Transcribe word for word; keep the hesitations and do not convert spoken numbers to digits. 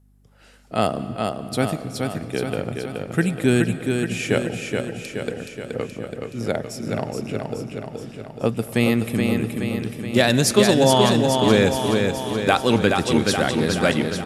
Um, um, so I think so I think good, uh, good, uh, pretty good, pretty good show, show, show, of Zach's knowledge, knowledge, knowledge of the fan community. Yeah, and this goes along with with that little bit that you extracted, right?